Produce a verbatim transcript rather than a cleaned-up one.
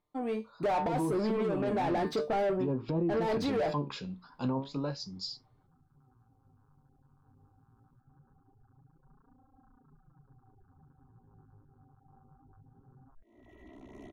nri ga-agbasa nri omenala nchekwa nri na Nigeria. Function and obsolescence.